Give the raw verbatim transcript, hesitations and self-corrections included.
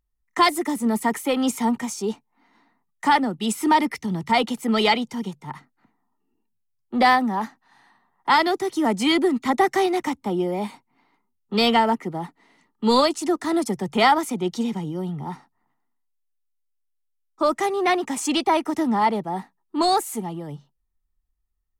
数々の作戦に参加し、かのビスマルクとの対決もやり遂げた。だが、あの時は十分戦えなかったゆえ、願わくばもう一度彼女と手合わせできればよいが、他に何か知りたいことがあれば申すがよい。